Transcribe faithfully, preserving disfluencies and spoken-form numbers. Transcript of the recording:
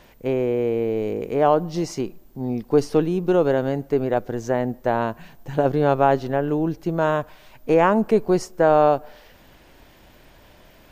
e, e oggi sì, questo libro veramente mi rappresenta dalla prima pagina all'ultima, e anche questa